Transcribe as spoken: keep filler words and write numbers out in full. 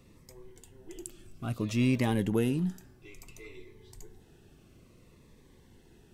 Michael G down to Dwayne.